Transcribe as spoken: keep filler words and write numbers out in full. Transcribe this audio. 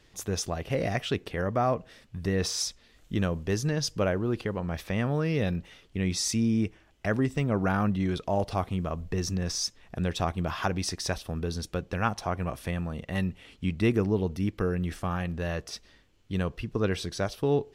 It's this like, hey, I actually care about this, you know, business, but I really care about my family. And, you know, you see everything around you is all talking about business, and they're talking about how to be successful in business, but they're not talking about family. And you dig a little deeper and you find that, you know, people that are successful,